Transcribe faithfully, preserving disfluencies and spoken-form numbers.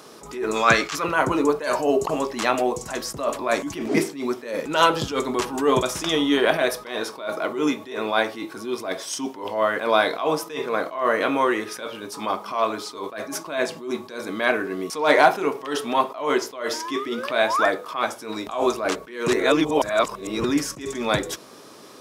didn't like, because I'm not really with that whole como te llamo type stuff. Like, you can miss me with that. Nah, I'm just joking, but for real, my senior year, I had a Spanish class. I really didn't like it because it was like super hard. And like, I was thinking like, all right, I'm already accepted into my college, so like this class really doesn't matter to me. So like after the first month, I already started skipping class like constantly. I was like barely, at least skipping like